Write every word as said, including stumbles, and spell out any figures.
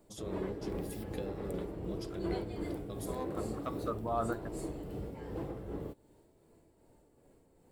أصلا ماتش بنفيكا، الماتش كان جامد اه خمسة. كان خمسة أربعة ده كان